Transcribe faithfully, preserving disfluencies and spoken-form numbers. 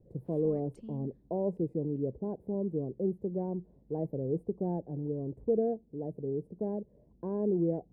to follow fourteen. Us on all social media platforms. We're on Instagram, Life at Aristocrat, and we're on Twitter, Life at Aristocrat, and we're